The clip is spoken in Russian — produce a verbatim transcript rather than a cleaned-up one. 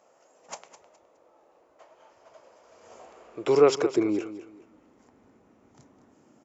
дурашка ты мир